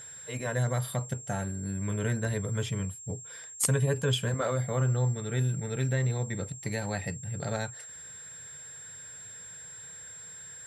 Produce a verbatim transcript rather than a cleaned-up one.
هيجي عليها بقى الخط بتاع المونوريل ده هيبقى ماشي من فوق. بس انا في حته مش فاهمها قوي، حوار ان هو المونوريل المونوريل ده يعني هو بيبقى في اتجاه واحد، هيبقى بقى